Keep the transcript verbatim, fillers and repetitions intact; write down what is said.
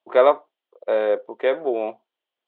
Porque ela é, porque é bom.